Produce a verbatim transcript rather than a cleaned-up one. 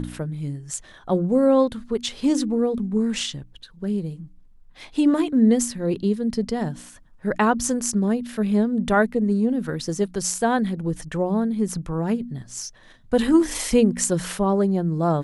from his, a world which his world worshipped, waiting. He might miss her even to death. Her absence might, for him, darken the universe as if the sun had withdrawn his brightness. But who thinks of falling in love